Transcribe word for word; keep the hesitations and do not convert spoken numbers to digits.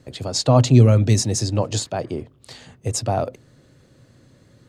Actually, starting your own business is not just about you. It's about